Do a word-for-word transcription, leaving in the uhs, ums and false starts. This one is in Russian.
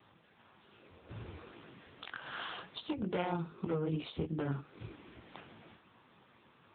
Всегда, говори всегда.